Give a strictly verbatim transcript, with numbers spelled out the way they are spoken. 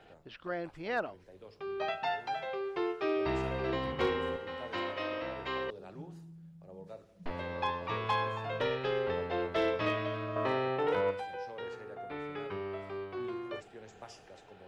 this grand piano.